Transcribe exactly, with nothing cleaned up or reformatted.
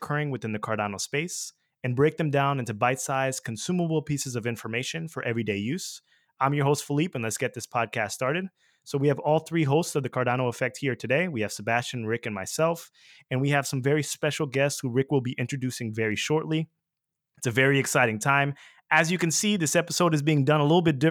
occurring within the Cardano space and break them down into bite-sized, consumable pieces of information for everyday use. I'm your host, Philippe, and let's get this podcast started. So we have all three hosts of the Cardano Effect here today. We have Sebastian, Rick, and myself, and we have some very special guests who Rick will be introducing very shortly. It's a very exciting time. As you can see, this episode is being done a little bit